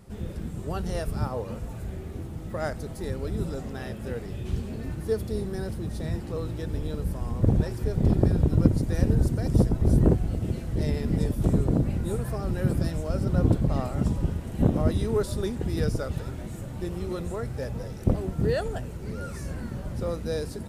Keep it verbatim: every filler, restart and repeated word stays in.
one half hour prior to ten. Well, usually at nine thirty. fifteen minutes we change clothes and get in the uniform. The next fifteen minutes we went to standard inspections. And if your uniform and everything wasn't up to par, or you were sleepy or something, then you wouldn't work that day. Oh, really? Yes. So the